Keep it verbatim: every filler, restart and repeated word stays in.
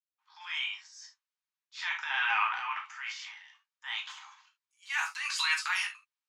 Please. Check that out. I would appreciate it. Thank you. Yeah, thanks, Lance. I had